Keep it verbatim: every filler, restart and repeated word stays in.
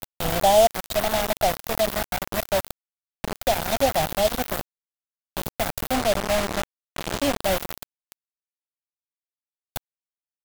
നേരായ ഭക്ഷണമാണ് കഴിച്ചതെന്ന് അറിഞ്ഞപ്പോൾ എനിക്ക് ആകെ വല്ലായ്മ തോന്നി. എനിക്ക് അസുഖം വരുമോ എന്ന് പേടിയുണ്ടായിരുന്നു.